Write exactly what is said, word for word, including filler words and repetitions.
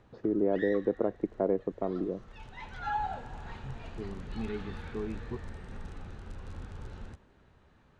posibilidad de, de practicar eso también. Sí, mire, yo estoy